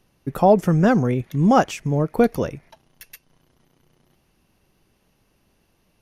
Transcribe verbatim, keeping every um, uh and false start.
recalled from memory much more quickly.